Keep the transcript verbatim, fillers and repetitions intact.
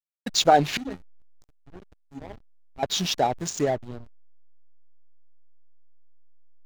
Ich war in vielen demokratischen Staat ist Serbien.